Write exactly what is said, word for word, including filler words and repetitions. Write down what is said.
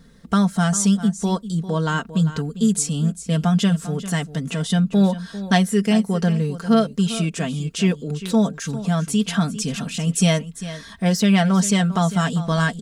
爆发新一波伊波拉病毒疫情，联邦政府在本周宣布，来自该国的旅客必须转移至五座主要机场接受筛检。而虽然洛县爆发伊波拉